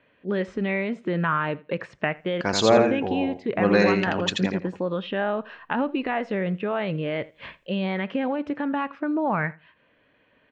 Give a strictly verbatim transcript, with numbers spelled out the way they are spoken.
listeners than I expected. Casual. Thank you to everyone that listened to this little show. I hope you guys are enjoying it, and I can't wait to come back for more.